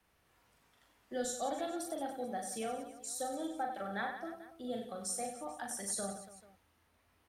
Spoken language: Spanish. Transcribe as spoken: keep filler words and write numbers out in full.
Los órganos de la Fundación son el Patronato y el Consejo Asesor.